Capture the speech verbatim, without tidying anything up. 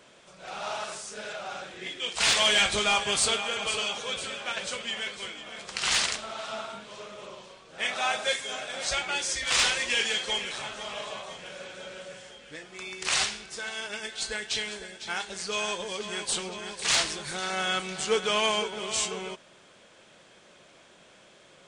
این دو تا آیت العباسات بیاد بالا خودتون بچه ها بیمه کنید. اینقدر بگو امشب من سینه زن گریه کن میخوام. بمیرم تک تک اعضای تو از هم جدا شد.